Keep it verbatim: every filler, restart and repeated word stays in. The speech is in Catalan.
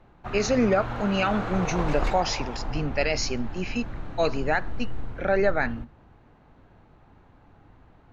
És el lloc on hi ha un conjunt de fòssils d'interès científic o didàctic rellevant.